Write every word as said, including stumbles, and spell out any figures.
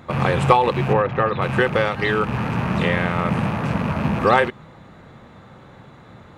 I installed it before I started my trip out here, and driving